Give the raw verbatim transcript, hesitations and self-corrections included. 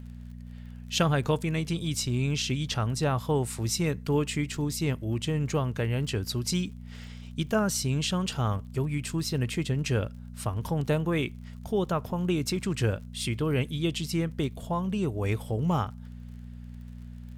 上海 COVID 十九 疫情十一长假后浮现，多区出现无症状感染者足迹。一大型商场由于出现了确诊者，防控单位扩大匡列接触者，许多人一夜之间被匡列为红码。